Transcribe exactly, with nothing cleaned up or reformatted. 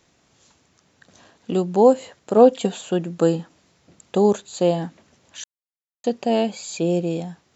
любовь против судьбы турция шестнадцатая серия